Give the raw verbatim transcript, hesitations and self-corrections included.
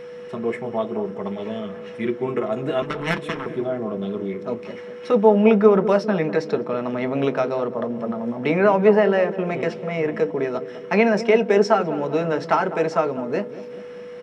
சந்தோஷமா பார்க்குற ஒரு படமாக தான் இருக்குன்ற அந்த அந்த முயற்சியை பற்றி தான் என்னோட நகர்வு. ஓகே. ஸோ இப்போ உங்களுக்கு ஒரு பர்சனல் இன்ட்ரெஸ்ட் இருக்கும்ல, நம்ம இவங்களுக்காக ஒரு படம் பண்ணணும் அப்படிங்கிறது ஆப்வியஸாக எல்லா ஃபில்ம் மேக்கர்ஸ்க்குமே இருக்கக்கூடியதான். அகைன் இந்த ஸ்கேல் பெருசாகும் போது, இந்த ஸ்டார் பெருசாகும் போது